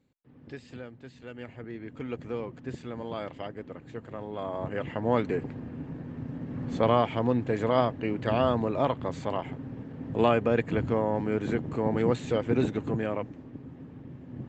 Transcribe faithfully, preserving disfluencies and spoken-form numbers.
تسلم تسلم يا حبيبي، كلك ذوق، تسلم، الله يرفع قدرك، شكرا، الله يرحم والديك، صراحة منتج راقي وتعامل أرقى الصراحة. الله يبارك لكم ويرزقكم ويوسع في رزقكم يا رب.